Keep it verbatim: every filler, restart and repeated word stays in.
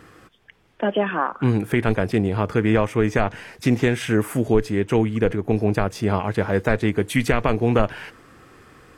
大家好。嗯，非常感谢您哈，特别要说一下，今天是复活节周一的这个公共假期哈，而且还在这个居家办公的